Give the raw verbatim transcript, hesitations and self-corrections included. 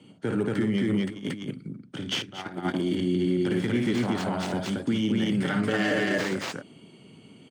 per lo più i miei gruppi principali preferiti sono stati Queen, Cranberries,